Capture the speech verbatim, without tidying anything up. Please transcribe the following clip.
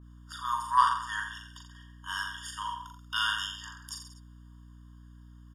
Carl Wright variant, um, if not early that.